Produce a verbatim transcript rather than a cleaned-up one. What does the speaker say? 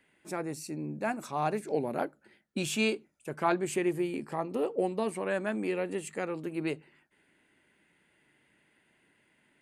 Hadisinden hariç olarak işi işte kalbi şerifi yıkandı, ondan sonra hemen miraca çıkarıldı gibi